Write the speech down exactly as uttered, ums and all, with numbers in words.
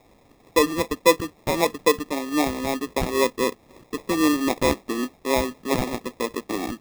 So you have to focus, I had to focus on one, and I decided that the, the singing and the acting was what I had to focus on.